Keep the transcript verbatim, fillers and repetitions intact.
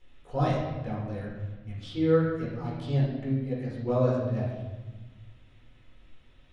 quiet down there, and here it, I can't do it as well as Betty.